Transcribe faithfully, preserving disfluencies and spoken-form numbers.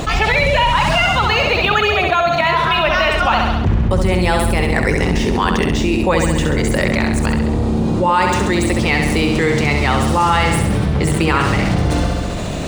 Teresa, I can't believe that you would even go against me with this one. Well, Danielle's getting everything she wanted. She poisoned Teresa against me. Why Teresa can't see through Danielle's lies is beyond me.